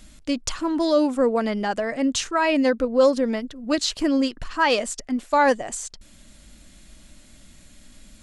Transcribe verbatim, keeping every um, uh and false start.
They tumble over one another and try in their bewilderment which can leap highest and farthest.